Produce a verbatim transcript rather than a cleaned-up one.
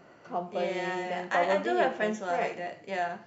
company then probably you can track